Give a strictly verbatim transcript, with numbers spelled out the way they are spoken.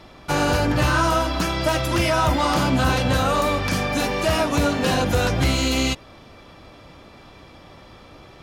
Now that we are one, I know that there will never be